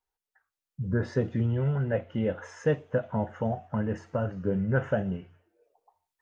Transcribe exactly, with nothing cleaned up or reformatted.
De cette union naquirent sept enfants en l'espace de neuf années.